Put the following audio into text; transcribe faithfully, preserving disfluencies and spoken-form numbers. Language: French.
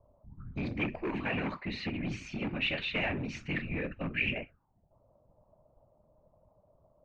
Il découvre alors que celui-ci recherchait un mystérieux objet.